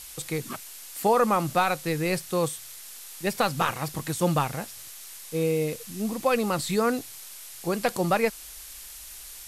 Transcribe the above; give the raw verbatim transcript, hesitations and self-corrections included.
que forman parte de estos, de estas barras, porque son barras. Eh, un grupo de animación cuenta con varias